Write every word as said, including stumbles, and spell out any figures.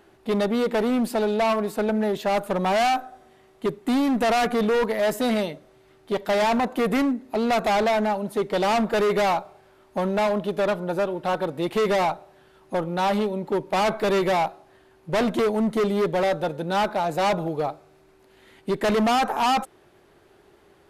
कि नबी करीम सल्लल्लाहु अलैहि वसल्लम ने इरशाद फरमाया कि तीन तरह के लोग ऐसे हैं कि क़यामत के दिन अल्लाह ताला ना उनसे कलाम करेगा और ना उनकी तरफ नज़र उठाकर देखेगा और ना ही उनको पाक करेगा, बल्कि उनके लिए बड़ा दर्दनाक अज़ाब होगा। ये कलिमात आप